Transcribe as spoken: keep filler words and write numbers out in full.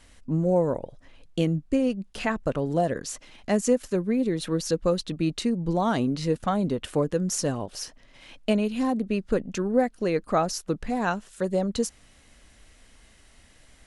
moral, in big capital letters, as if the readers were supposed to be too blind to find it for themselves. And it had to be put directly across the path for them to